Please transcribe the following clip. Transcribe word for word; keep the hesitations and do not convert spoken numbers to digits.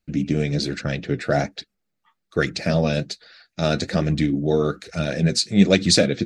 be doing is they're trying to attract great talent uh, to come and do work. Uh, and it's like you said, if